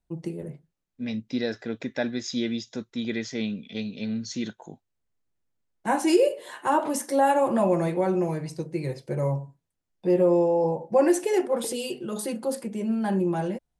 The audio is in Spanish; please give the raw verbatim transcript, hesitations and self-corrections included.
Un tigre. Mentiras, creo que tal vez sí he visto tigres en, en, en un circo. ¿Ah, sí? Ah, pues claro. No, bueno, igual no he visto tigres, pero, pero, bueno, es que de por sí los circos que tienen animales.